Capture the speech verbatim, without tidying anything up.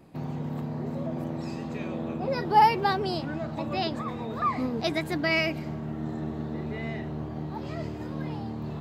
It's a bird, Mommy. I think. Hey, that's a bird.